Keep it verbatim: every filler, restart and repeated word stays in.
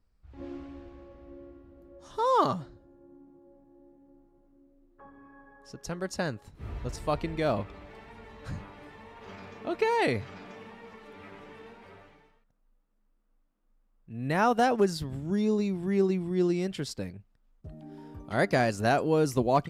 Huh. September tenth. Let's fucking go. Okay. Now that was really, really, really interesting. All right, guys, that was The Walking